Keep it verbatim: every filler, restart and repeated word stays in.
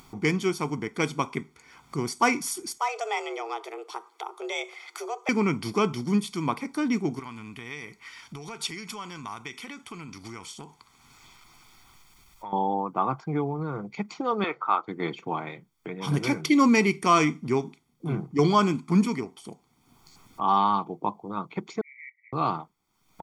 맨졸 사고 몇 가지밖에 그 스파이 스파이더맨 영화들은 봤다. 근데 그것 빼고는 누가 누군지도 막 헷갈리고 그러는데 너가 제일 좋아하는 마블 캐릭터는 누구였어? 어, 나 같은 경우는 캡틴 아메리카 되게 좋아해. 아, 근데 왜냐면은 캡틴 아메리카 여, 음, 영화는 본 적이 없어. 아, 못 봤구나. 캡틴 아메리카가